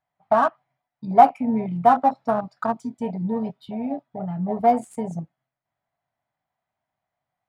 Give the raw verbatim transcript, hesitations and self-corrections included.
Enfin, il accumule d'importantes quantités de nourriture pour la mauvaise saison.